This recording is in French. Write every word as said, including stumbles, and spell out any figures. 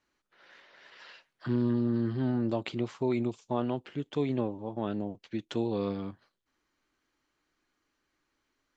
Mhm, donc il nous faut, il nous faut un nom plutôt innovant, un nom plutôt, euh,